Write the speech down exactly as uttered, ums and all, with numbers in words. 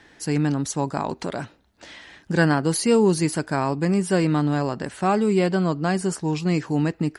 sa imenom svog autora. Granados je uz Isaka Albeniza i Manuela de Fallu jedan od najzaslužnijih umetnika